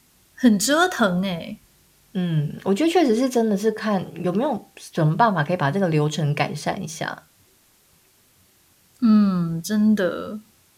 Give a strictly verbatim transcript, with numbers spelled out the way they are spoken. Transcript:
很折腾欸。嗯，我觉得确实是真的是看有没有什么办法可以把这个流程改善一下。嗯，真的。